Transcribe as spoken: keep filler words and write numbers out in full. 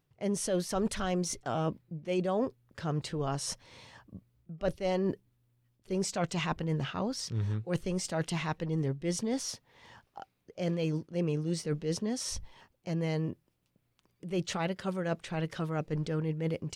And so sometimes uh, they don't come to us, but then things start to happen in the house mm-hmm. or things start to happen in their business, uh, and they they may lose their business, and then they try to cover it up, try to cover up and don't admit it. And